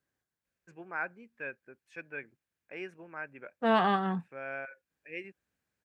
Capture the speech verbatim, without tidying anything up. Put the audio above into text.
زبون معدّي ت ت تشد رجله، أي زبون معدّي بقى. آه، آه، آه. فهي دي